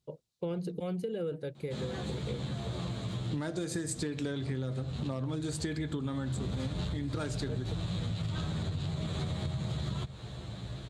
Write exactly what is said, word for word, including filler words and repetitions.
कौन से कौन से लेवल तक खेले हो क्रिकेट? मैं तो ऐसे स्टेट लेवल खेला था, नॉर्मल जो स्टेट के टूर्नामेंट्स होते हैं, इंट्रा स्टेट भी।